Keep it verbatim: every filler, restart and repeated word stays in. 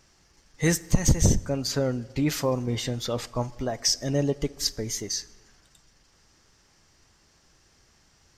His thesis concerned deformations of complex analytic spaces.